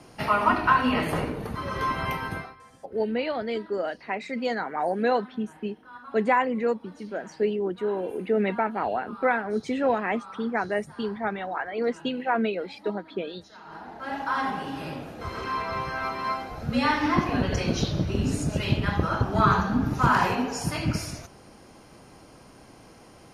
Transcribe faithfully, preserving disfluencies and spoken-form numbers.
我没有那个台式电脑嘛，我没有 P C， 我家里只有笔记本，所以我就我就没办法玩。不然我其实我还挺想在 Steam 上面玩的，因为 Steam 上面游戏都很便宜。May I have your attention, please? Train number one five six.